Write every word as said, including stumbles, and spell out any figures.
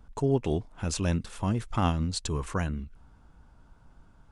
Caudle has lent five pounds to a friend.